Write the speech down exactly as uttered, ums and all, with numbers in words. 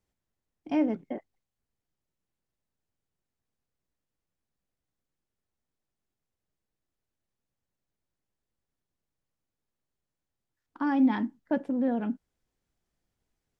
Evet. Aynen katılıyorum.